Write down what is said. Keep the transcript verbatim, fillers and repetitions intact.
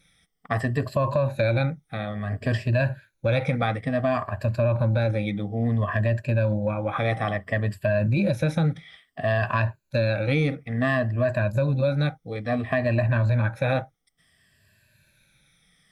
هتديك طاقة فعلا، آه، ما انكرش ده، ولكن بعد كده بقى هتتراكم بقى زي دهون وحاجات كده و- وحاجات على الكبد، فدي أساسا آه، هت غير إنها دلوقتي هتزود وزنك، وده الحاجة اللي إحنا عاوزين عكسها.